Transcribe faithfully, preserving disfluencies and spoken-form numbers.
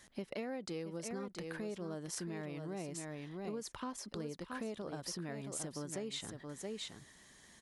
If Eridu if was Eridu not the cradle not of the Sumerian, race, Sumerian race, it was possibly it was the possibly cradle of the Sumerian, cradle civilization. Of Sumerian civilization.